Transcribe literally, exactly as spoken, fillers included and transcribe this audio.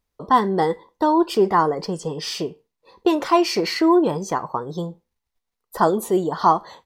伙伴们都知道了这件事，便开始疏远小黄莺。从此以后，